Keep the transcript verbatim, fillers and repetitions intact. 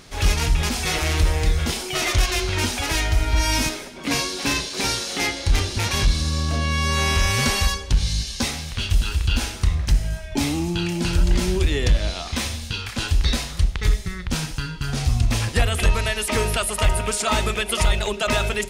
Das ist leicht zu beschreiben, wenn so Scheine unterwerfen nicht